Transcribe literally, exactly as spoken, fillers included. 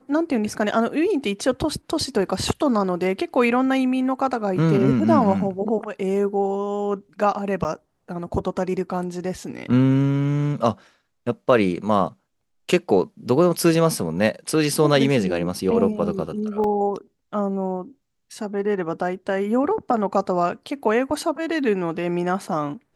なんていうんですかね、あの、ウィーンって一応都市、都市というか首都なので、結構いろんな移民の方がいて、うんうん普段はほぼほぼ英語があれば、あの、事足りる感じですね。うんうん。うーん、あ、やっぱりまあ結構どこでも通じますもんね。通じそうそうなイメージがありですね。ます、ヨえーロッパとかだった英ら。語、あの、喋れれば大体、ヨーロッパの方は結構英語喋れるので、皆さん。